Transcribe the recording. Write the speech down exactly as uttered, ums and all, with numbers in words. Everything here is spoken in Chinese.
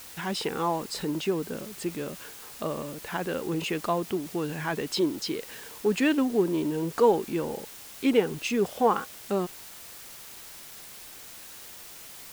他想要成就的这个呃他的文学高度或者他的境界。我觉得如果你能够有一两句话，呃。